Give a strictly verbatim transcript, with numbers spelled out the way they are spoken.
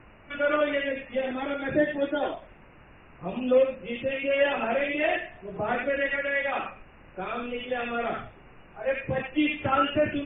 करो, ये ये हमारा मैसेज पहुंचाओ। हम लोग जीतेंगे या हारेंगे वो बाद में देखा जाएगा, काम नहीं किया हमारा। अरे पच्चीस साल से